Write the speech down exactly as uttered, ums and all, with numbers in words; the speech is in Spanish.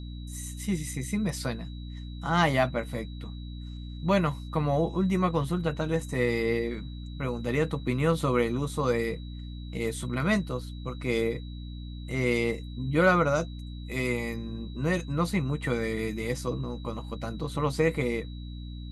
Sí, sí, sí, sí me suena. Ah, ya, perfecto. Bueno, como u- última consulta, tal vez te preguntaría tu opinión sobre el uso de eh, suplementos, porque eh, yo la verdad eh, no, he- no soy mucho de, de eso, no conozco tanto, solo sé que